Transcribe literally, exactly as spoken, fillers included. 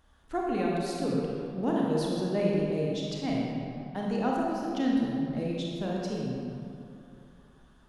Properly understood, one of us was a lady aged ten, and the other was a gentleman aged thirteen.